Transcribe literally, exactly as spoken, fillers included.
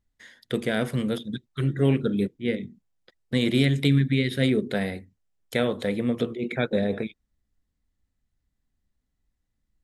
तो क्या है, फंगस कंट्रोल कर लेती है। नहीं, रियलिटी में भी ऐसा ही होता है। क्या होता है कि मतलब देखा गया है कहीं।